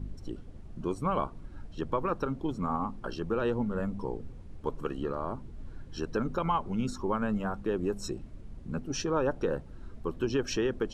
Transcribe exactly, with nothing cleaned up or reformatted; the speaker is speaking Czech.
Doznala, že Pavla Trnku zná a že byla jeho milenkou. Potvrdila, že Trnka má u ní schované nějaké věci. Netušila jaké, protože vše je pečlivé